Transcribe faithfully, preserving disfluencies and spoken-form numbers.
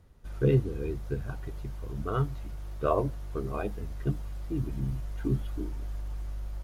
Fraser is the archetypal mountain dog, polite and completely truthful.